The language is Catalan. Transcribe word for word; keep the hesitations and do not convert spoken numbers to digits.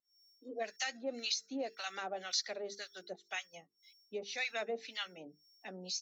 Llibertat i amnistia clamaven als carrers de tot Espanya, i això hi va haver finalment, amnistia.